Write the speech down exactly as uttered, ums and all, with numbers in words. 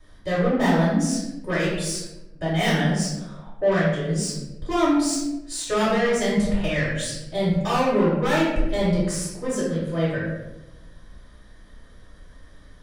There were melons, grapes, bananas, oranges, plums, strawberries, and pears, and all were ripe and exquisitely flavored.